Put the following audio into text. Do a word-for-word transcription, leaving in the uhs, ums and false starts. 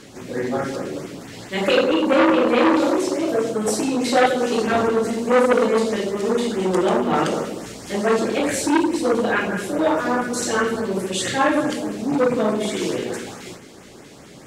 Ja, kijk, ik denk in Nederland, dat, dat zie ik zelf ook, ik hou natuurlijk heel veel mensen met productie in de landbouw. En wat je echt ziet, is dat we aan de vooravond staan van een verschuiving van hoe we produceren.